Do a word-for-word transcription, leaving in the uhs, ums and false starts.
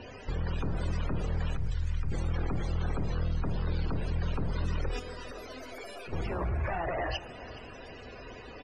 You fat ass.